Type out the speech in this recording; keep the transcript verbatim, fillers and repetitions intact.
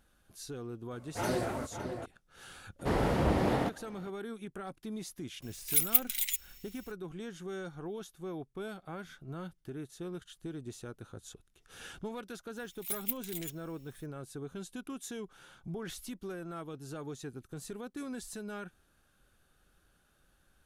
целых два десятых відсотки. Я таксама гаварыў і пра аптымістычны сцэнар, які прадугледжвае рост ВВП аж на три целых четыре десятых відсотки. Ну, варта сказаць, што прагнозы міжнародных фінансавых інстытуцыяў больш сціплыя нават за вось этот кансерватыўны сцэнар.